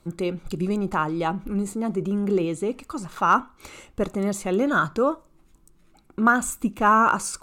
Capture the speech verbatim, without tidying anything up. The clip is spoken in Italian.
che vive in Italia, un insegnante di inglese, che cosa fa per tenersi allenato? Mastica, ascolta